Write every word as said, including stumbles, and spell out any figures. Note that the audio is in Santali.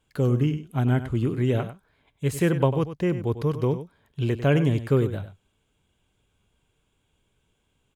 ᱠᱟᱹᱣᱰᱤ ᱟᱱᱟᱴ ᱦᱩᱭᱩᱜ ᱨᱮᱭᱟᱜ ᱮᱥᱮᱨ ᱵᱟᱵᱚᱫ ᱛᱮ ᱵᱚᱛᱚᱨ ᱫᱚ ᱞᱮᱛᱟᱲᱤᱧ ᱟᱹᱭᱠᱟᱹᱣ ᱮᱫᱟ ᱾